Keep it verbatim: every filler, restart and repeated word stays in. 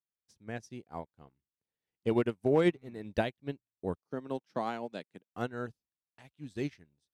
messy outcome. It would avoid an indictment or criminal trial that could unearth accusations